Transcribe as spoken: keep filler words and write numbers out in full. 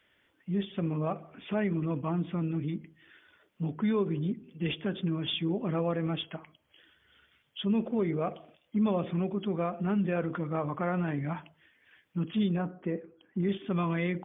イエス様は最後の晩餐の日、木曜日に弟子たちの足を洗われました。その行為は、今はそのことが何であるかがわからないが、後になってイエス様が栄